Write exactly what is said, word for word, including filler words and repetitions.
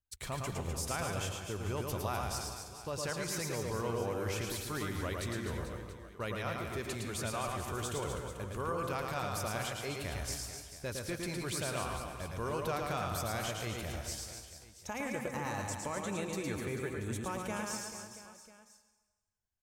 Comfortable and stylish, they're built to last. Plus, every single Burrow order ships free right to your door. Right now, get fifteen percent off your first order at burrow.com slash ACAST. That's fifteen percent off at burrow.com slash ACAST. Tired of ads barging into your favorite news podcasts?